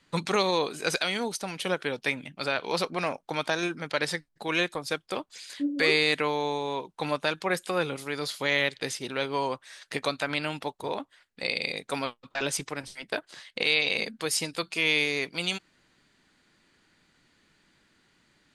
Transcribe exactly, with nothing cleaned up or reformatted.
Compro, o sea, a mí me gusta mucho la pirotecnia, o sea, o sea, bueno, como tal me parece cool el concepto, Ujú. pero como tal por esto de los ruidos fuertes y luego que contamina un poco, eh, como tal así por encimita, eh, pues siento que mínimo